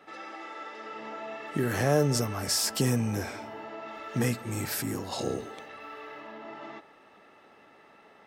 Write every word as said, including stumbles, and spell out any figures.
Your hands on my skin make me feel whole.